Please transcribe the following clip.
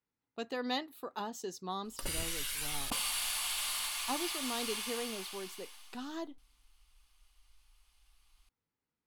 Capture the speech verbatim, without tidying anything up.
but they're meant for us as moms today as well. I was reminded hearing those words that God